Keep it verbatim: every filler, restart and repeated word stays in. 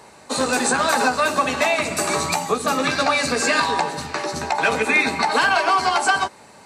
Los organizadores de todo el comité, un saludito muy especial. Claro que sí. Claro, vamos avanzando.